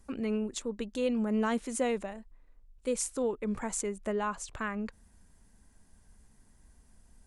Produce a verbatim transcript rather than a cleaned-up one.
something which will begin when life is over. This thought impresses the last pang.